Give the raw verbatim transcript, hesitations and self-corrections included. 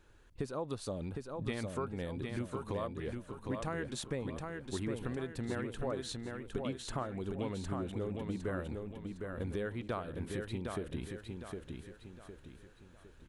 His eldest son, His eldest Dan son, Ferdinand, Dan Duke of Calabria, retired to Spain, retired to where he was permitted to marry twice, but each time with a woman who was known to be barren, and there he died in fifteen fifty.